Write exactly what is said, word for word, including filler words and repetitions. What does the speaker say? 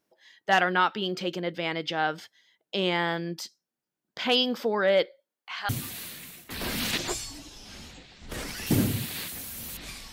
that are not being taken advantage of, and paying for it.